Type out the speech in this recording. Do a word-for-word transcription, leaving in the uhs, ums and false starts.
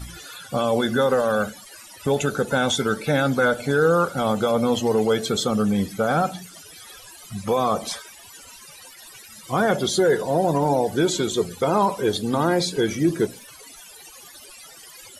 Uh, we've got our filter capacitor can back here. Uh, God knows what awaits us underneath that. But I have to say, all in all, this is about as nice as you could